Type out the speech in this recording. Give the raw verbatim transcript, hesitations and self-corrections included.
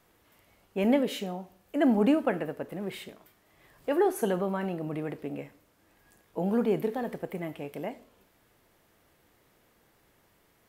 என்ன விஷயம்? இந்த முடிவு பண்ணுறதை பற்றின விஷயம். எவ்வளோ சுலபமாக நீங்கள் முடிவெடுப்பீங்க? உங்களுடைய எதிர்காலத்தை பற்றி நான் கேட்கல.